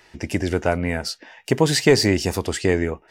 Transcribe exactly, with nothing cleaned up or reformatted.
της Βρετανίας. Και πόση σχέση είχε αυτό το σχέδιο